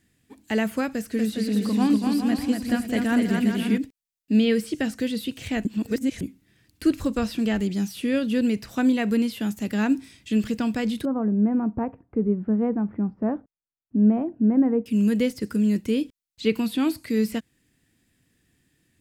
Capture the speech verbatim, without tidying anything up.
À la fois parce que parce je suis que une je grande consommatrice d'Instagram et de YouTube, mais aussi parce que je suis créatrice. Toute proportion gardée bien sûr, du haut de mes trois mille abonnés sur Instagram, je ne prétends pas du tout avoir le même impact que des vrais influenceurs, mais même avec une modeste communauté, j'ai conscience que certains